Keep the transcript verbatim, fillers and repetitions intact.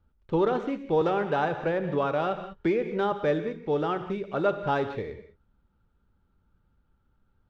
Thoracic પોલાણ diaphragm દ્વારા પેટના pelvic પોલાણથી અલગ થાય છે.